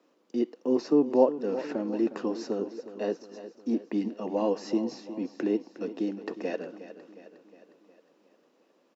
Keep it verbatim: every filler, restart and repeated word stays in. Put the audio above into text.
It also brought the family closer as it's been a while since we played a game together.